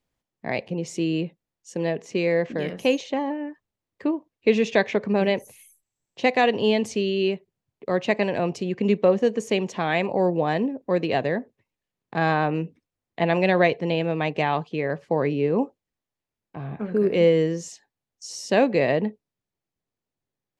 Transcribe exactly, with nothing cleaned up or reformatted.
All right, can you see some notes here for yes. Keisha? Cool. Here's your structural component. Yes. Check out an E N T or check out an O M T. You can do both at the same time or one or the other. Um, and I'm going to write the name of my gal here for you, uh, okay. who is so good